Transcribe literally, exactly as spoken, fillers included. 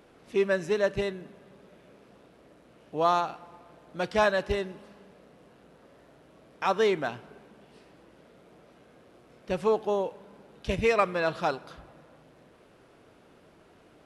في منزلة ومكانة عظيمة تفوق كثيرا من الخلق.